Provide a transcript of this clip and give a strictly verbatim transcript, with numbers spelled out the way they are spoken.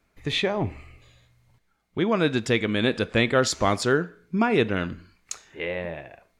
the show. We wanted to take a minute to thank our sponsor, Myaderm. Yeah.